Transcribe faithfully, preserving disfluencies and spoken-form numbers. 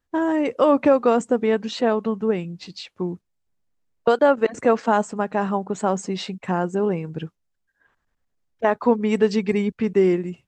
Ai, o que eu gosto também é do Sheldon doente. Tipo, toda vez que eu faço macarrão com salsicha em casa, eu lembro. É a comida de gripe dele.